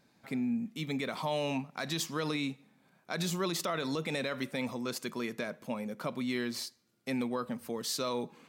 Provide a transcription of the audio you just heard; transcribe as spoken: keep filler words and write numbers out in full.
I can even get a home. I just really, I just really started looking at everything holistically at that point, a couple years in the working force. So